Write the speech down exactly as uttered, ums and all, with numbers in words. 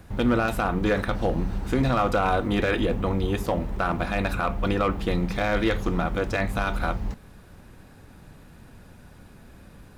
เป็นเวลาสามเดือนครับผมซึ่งทางเราจะมีรายละเอียดตรงนี้ส่งตามไปให้นะครับวันนี้เราเพียงแค่เรียกคุณมาเพื่อแจ้งทราบครับ